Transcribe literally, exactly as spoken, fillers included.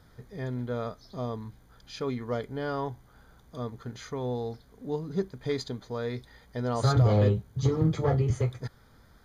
and uh, um, show you right now. Um, control, we'll hit the paste and play, and then I'll Sunday, stop it. June twenty-sixth.